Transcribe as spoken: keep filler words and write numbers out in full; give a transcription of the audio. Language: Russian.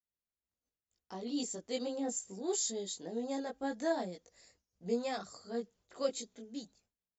Алиса, ты меня слушаешь? На меня нападает. Меня хочет убить.